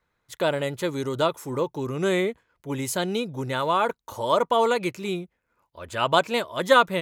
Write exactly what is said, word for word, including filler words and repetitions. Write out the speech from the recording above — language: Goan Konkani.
राजकारण्यांच्या विरोधाक फुडो करूनय पुलिसांनी गुन्यांवाआड खर पावलां घेतलीं. अजापांतलें अजाप हें!